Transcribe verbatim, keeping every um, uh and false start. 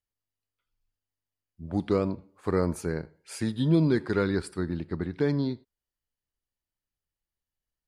Бутан, Франция, Соединенное Королевство Великобритании,